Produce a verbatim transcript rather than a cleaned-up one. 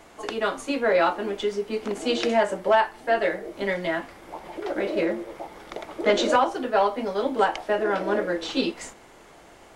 that you don't see very often, which is, if you can see, she has a black feather in her neck, right here. And she's also developing a little black feather on one of her cheeks.